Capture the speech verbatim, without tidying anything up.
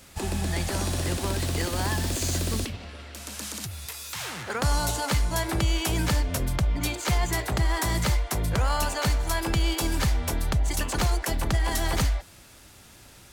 Найдем любовь и ласку. Розовый фламинго, дитя заката. Розовый фламинго, здесь танцевал когда-то.